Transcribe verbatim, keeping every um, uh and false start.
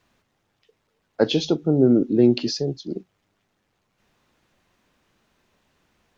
I just opened the link you sent to me.